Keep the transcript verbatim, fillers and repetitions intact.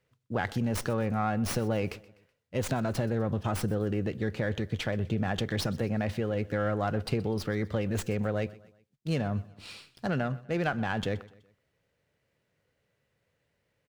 wackiness going on. So like, it's not outside the realm of possibility that your character could try to do magic or something. And I feel like there are a lot of tables where you're playing this game where like, you know, I don't know, maybe not magic,